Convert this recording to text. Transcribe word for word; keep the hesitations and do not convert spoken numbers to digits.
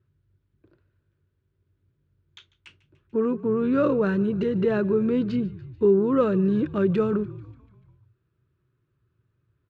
Kùrukùru yóò wà ní dédé aago méjì òwúrọ̀ ní Ọjọ́rú.